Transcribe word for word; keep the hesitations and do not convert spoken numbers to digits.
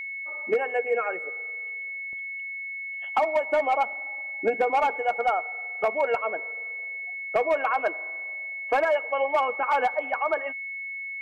من الذي نعرفه. أول ثمرة من ثمرات الأخلاق قبول العمل، قبول العمل، فلا يقبل الله تعالى أي عمل